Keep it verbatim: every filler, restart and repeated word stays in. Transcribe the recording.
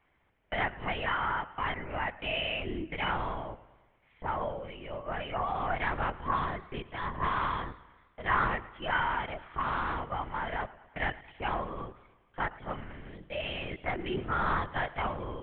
रथयापर्वतेन्द्रो सौर्युगयोरवभासितः राज्यार्हावमरप्रथ्यौ कथं देशमिहागतौ